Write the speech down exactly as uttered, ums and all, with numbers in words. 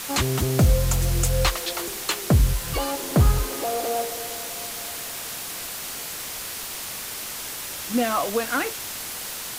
Now, when I